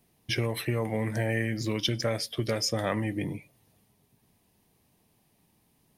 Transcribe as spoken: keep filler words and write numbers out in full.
جو خیابون هی زوج دست تو دست هم میبینی